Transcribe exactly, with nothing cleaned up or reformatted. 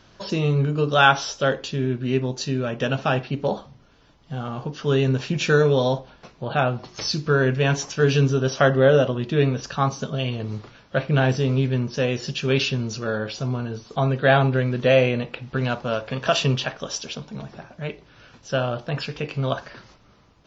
Seeing Google Glass start to be able to identify people. Uh, hopefully in the future we'll we'll have super advanced versions of this hardware that'll be doing this constantly and recognizing even, say, situations where someone is on the ground during the day and it could bring up a concussion checklist or something like that, right? So thanks for taking a look.